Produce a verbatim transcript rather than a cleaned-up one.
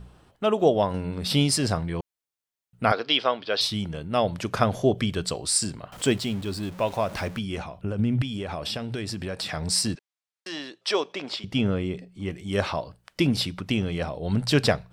那如果往新兴市场流，哪个地方比较吸引人？那我们就看货币的走势嘛。最近就是包括台币也好，人民币也好，相对是比较强势的。是就定期定额 也, 也, 也好，定期不定额也好，我们就讲